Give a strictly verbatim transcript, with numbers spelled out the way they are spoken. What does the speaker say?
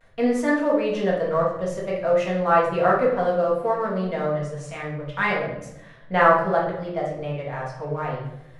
In the central region of the North Pacific Ocean lies the archipelago formerly known as the Sandwich Islands, now collectively designated as Hawaii.